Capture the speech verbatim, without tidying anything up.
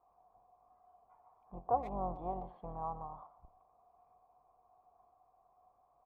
итоги недели семенова